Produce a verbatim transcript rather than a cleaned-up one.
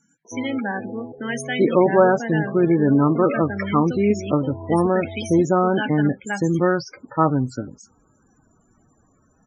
Sin embargo, no está the oblast included a number of counties of the former Kazan and Simbirsk provinces.